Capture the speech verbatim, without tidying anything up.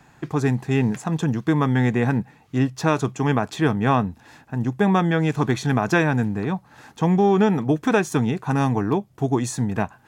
십 퍼센트인 삼천육백만 명에 대한 일 차 접종을 마치려면 한 육백만 명이 더 백신을 맞아야 하는데요. 정부는 목표 달성이 가능한 걸로 보고 있습니다.